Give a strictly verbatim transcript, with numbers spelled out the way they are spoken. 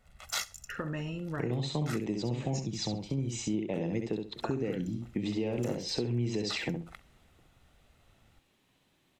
L'ensemble des enfants y sont initiés à la méthode Kodali via la solmisation.